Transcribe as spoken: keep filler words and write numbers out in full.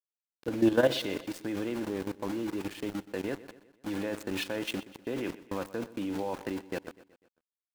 Надлежащее и своевременное выполнение решений Совета является решающим критерием в оценке его авторитета.